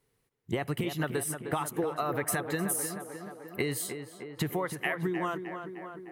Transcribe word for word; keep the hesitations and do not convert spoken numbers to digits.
The application of this gospel of acceptance is to force everyone